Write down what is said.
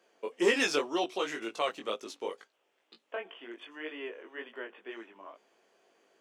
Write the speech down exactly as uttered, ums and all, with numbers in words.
Well, it is a real pleasure to talk to you about this book. Thank you. It's really, really great to be with you, Mark.